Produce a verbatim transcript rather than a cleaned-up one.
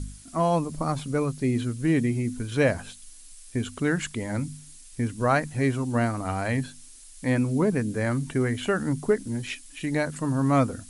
all the possibilities of beauty he possessed, his clear skin, his bright hazel brown eyes, and wedded them to a certain quickness she got from her mother.